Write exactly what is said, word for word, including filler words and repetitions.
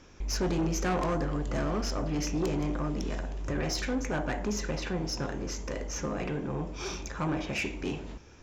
So they list out all the hotels, obviously, and then all the uh, the restaurants lah. But this restaurant is not listed, so I don't know how much I should pay.